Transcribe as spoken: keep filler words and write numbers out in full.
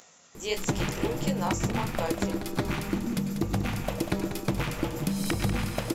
Детские трюки на самокате.